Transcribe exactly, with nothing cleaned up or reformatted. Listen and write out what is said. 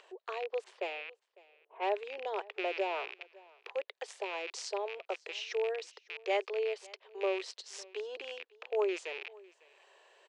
I will say, have you not, madame, put aside some of the surest, deadliest, most speedy poison